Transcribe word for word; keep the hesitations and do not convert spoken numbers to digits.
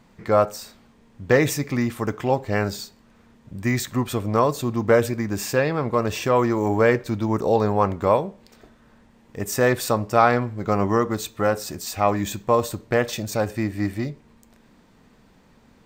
got basically for the clock hands these groups of notes who do basically the same. I'm going to show you a way to do it all in one go. It saves some time. We're going to work with spreads. It's how you're supposed to patch inside V V V.